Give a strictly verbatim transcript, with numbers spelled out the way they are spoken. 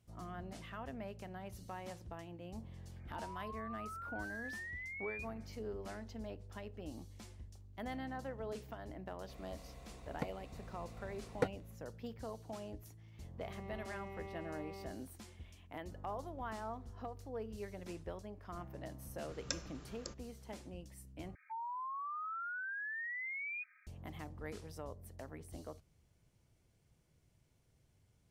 on how to make a nice bias binding, how to miter nice corners. We're going to learn to make piping. And then another really fun embellishment that I like to call prairie points or picot points that have been around for generations. And all the while, hopefully you're going to be building confidence so that you can take these techniques in and have great results every single time.